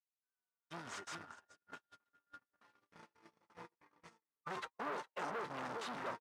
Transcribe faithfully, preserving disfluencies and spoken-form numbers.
Dieses Mal. Mit euch erhobenen Tiger.